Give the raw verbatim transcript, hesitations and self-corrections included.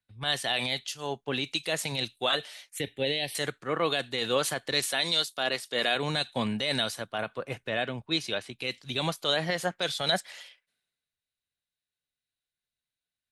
Más, han hecho políticas en el cual se puede hacer prórrogas de dos a tres años para esperar una condena, o sea, para po- esperar un juicio. Así que, digamos, todas esas personas